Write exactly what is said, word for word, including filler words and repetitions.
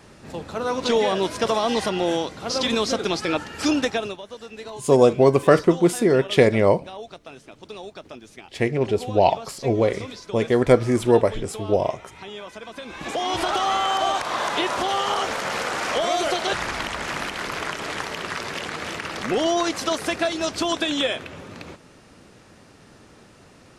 So like one of the first people we see are Chanyeol. Chanyeol just walks away. Like every time he sees the robot, he just walks.